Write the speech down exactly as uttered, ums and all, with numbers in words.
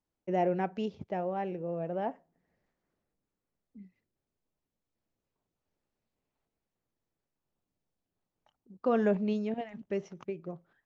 dar una pista o algo, ¿verdad? Con los niños en específico.